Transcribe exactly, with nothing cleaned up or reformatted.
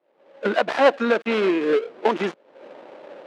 الأبحاث التي أنجزت